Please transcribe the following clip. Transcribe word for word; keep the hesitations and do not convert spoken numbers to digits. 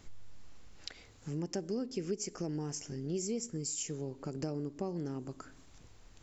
в мотоблоке вытекло масло неизвестно из чего когда он упал на бок